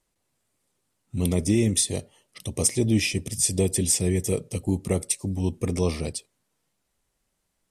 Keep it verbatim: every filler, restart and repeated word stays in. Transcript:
Мы надеемся, что последующие председатели Совета такую практику будут продолжать.